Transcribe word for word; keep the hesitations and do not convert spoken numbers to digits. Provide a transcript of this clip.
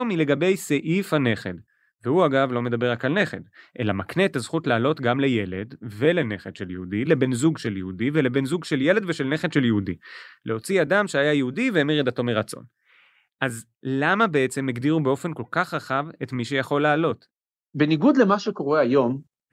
היא לגבי סעיף הנכד, והוא אגב לא מדבר רק על נכד, אלא מקנה את הזכות לעלות גם לילד ולנכד של יהודי, לבן זוג של יהודי ולבן זוג של ילד ושל נכד של יהודי, להוציא אדם שהיה יהודי והמיר את דתו מרצון. אז למה בעצם הגדירו באופן כל כך רחב את מי שיכול לעלות? בניגוד למה שקורה היום,